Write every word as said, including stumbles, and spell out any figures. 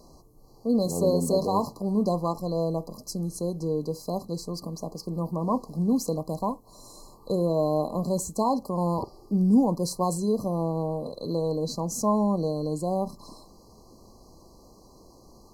Oui, mais c'est, c'est rare pour nous d'avoir le, l'opportunité de, de faire des choses comme ça, parce que normalement, pour nous, c'est l'opéra. Et euh, un récital, quand nous, on peut choisir euh, les, les chansons, les, les airs,